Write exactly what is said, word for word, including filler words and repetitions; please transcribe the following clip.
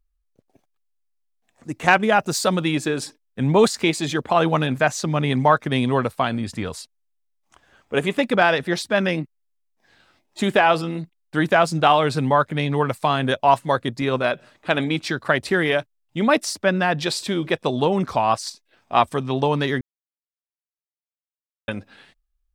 The caveat to some of these is, in most cases, you'll probably want to invest some money in marketing in order to find these deals. But if you think about it, if you're spending two thousand dollars, three thousand dollars in marketing in order to find an off-market deal that kind of meets your criteria, you might spend that just to get the loan costs uh, for the loan that you're and